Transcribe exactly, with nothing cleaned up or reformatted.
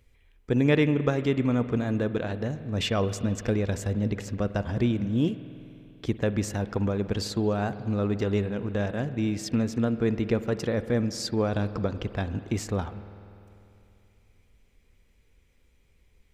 Pendengar yang berbahagia dimanapun Anda berada, Masya Allah senang sekali rasanya di kesempatan hari ini kita bisa kembali bersua melalui jalinan udara di sembilan puluh sembilan koma tiga Fajr F M, Suara Kebangkitan Islam.